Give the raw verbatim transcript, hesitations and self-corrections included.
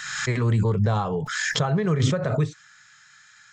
lo ricordavo, cioè almeno rispetto a questo